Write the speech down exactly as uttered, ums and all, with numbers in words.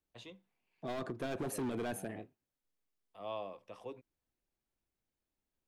ماشي. اه كنت بتاعت نفس المدرسة يعني. اه بتاخدني